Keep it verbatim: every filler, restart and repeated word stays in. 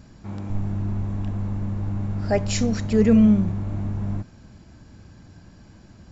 хочу в тюрьму